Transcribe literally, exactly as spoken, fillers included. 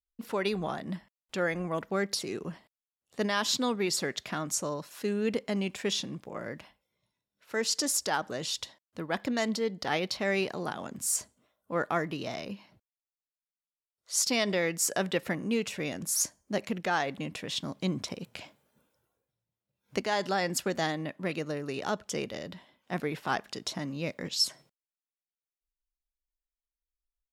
forty-one, during World War Two, the National Research Council Food and Nutrition Board first established the Recommended Dietary Allowance, or R D A, standards of different nutrients that could guide nutritional intake. The guidelines were then regularly updated every five to ten years.